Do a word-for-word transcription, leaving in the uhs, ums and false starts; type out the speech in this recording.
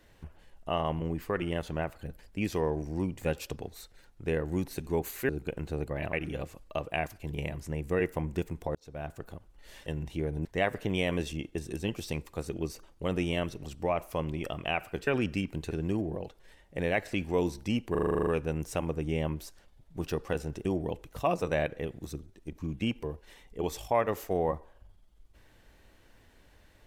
Um, when we refer to yams from Africa, these are root vegetables. They're roots that grow into the ground. Variety of, of African yams, and they vary from different parts of Africa. And here, the African yam is, is is interesting because it was one of the yams that was brought from the um, Africa fairly deep into the New World, and it actually grows deeper than some of the yams which are present in the New World. Because of that, it was a, it grew deeper. It was harder for